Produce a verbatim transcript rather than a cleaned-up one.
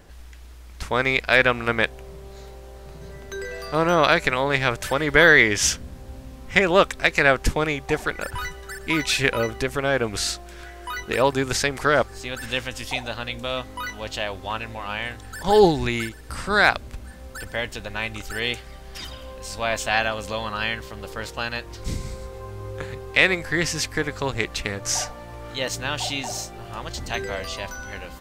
twenty item limit. Oh no, I can only have twenty berries. Hey look, I can have twenty different, each of different items. They all do the same crap. See what the difference between the hunting bow, which I wanted more iron? Holy crap. Compared to the ninety-three. This is why I said I was low on iron from the first planet. And increases critical hit chance. Yes, now she's... How much attack power does she have compared to